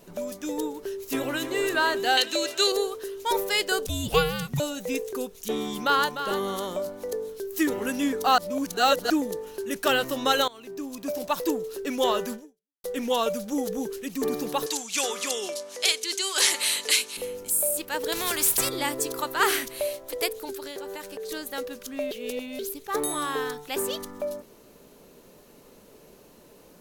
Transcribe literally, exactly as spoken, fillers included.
Doudou, sur le nuage d'un doudou, on fait de bourrins jusqu'au petit matin. Sur le nuage d'un doudou, les câlins sont malins, les doudous sont partout. Et moi debout, et moi debout, bout, les doudous sont partout, yo yo. Et doudou, c'est pas vraiment le style là, tu crois pas? Peut-être qu'on pourrait refaire quelque chose d'un peu plus, je sais pas moi, classique?